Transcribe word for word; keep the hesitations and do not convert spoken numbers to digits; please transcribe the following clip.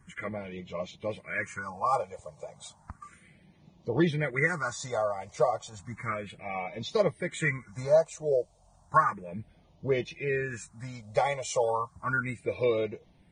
which come out of the exhaust. It does actually a lot of different things. The reason that we have S C R on trucks is because uh, instead of fixing the actual problem, which is the dinosaur underneath the hood